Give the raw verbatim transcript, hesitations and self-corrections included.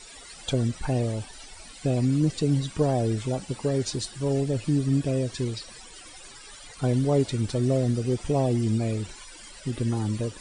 turned pale, there knitting his brows like the greatest of all the heathen deities. "I am waiting to learn the reply you made," he demanded.